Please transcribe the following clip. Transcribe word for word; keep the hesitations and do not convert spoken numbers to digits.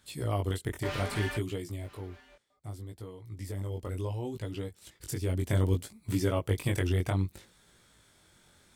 alebo respektíve pracujete už aj s nejakou, nazvime to, dizajnovou predlohou, takže chcete, aby ten robot vyzeral pekne, takže je tam